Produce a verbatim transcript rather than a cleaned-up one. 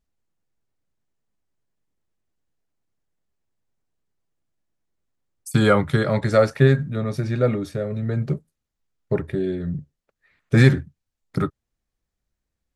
Sí, aunque, aunque sabes que yo no sé si la luz sea un invento, porque, es decir, creo